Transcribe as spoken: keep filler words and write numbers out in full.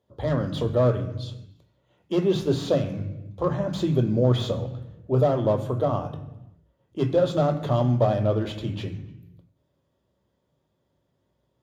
parents or guardians. It is the same, perhaps even more so, with our love for God. It does not come by another's teaching.